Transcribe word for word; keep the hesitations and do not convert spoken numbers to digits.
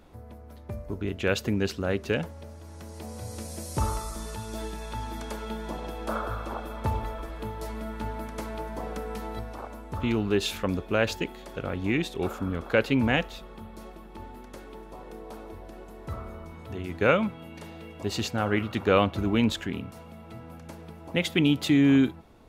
We'll be adjusting this later. Peel this from the plastic that I used or from your cutting mat. There you go. This is now ready to go onto the windscreen. Next we need to